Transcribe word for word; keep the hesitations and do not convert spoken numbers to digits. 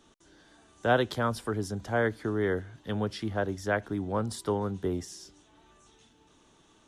That accounts for his entire career, in which he had exactly one stolen base.